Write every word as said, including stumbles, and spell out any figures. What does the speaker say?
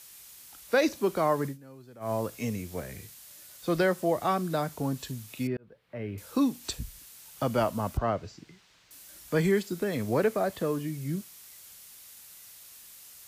Facebook already knows it all anyway. So therefore, I'm not going to give a hoot about my privacy. But here's the thing. What if I told you you